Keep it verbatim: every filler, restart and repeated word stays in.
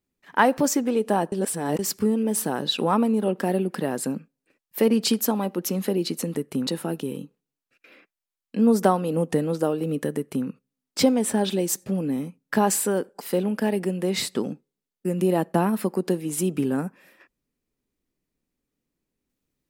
Ai posibilitatea să spui un mesaj oamenilor care lucrează, fericiți sau mai puțin fericiți între timp ce fac ei. Nu-ți dau minute, nu-ți dau limită de timp. Ce mesaj le-ai spune ca să, felul în care gândești tu, gândirea ta făcută vizibilă,